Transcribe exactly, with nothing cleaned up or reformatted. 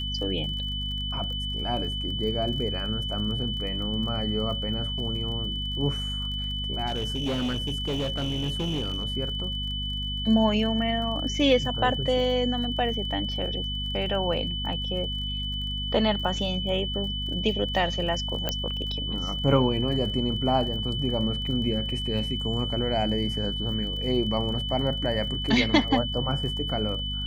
subiendo. Ah, pues claro, es que llega el verano, estamos en pleno mayo, apenas junio. Uf, claro, eso y además es que allá también es húmedo, ¿no es cierto? Muy húmedo. Sí, esa Entonces, sí. parte no me parece tan chévere, pero bueno, hay que tener paciencia y pues disfrutarse las cosas porque qué más. Ah, pero bueno, ya tienen playa, entonces digamos que un día que estés así como acalorada le dices a tus amigos, hey, vámonos para la playa porque ya no me aguanto más este calor.